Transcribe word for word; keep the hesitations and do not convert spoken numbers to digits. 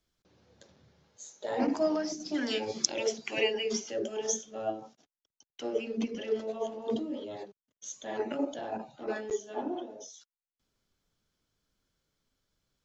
Стань коло стіни, розпорядився Борислав. То він підтримував годує. Стань отак, а не зараз.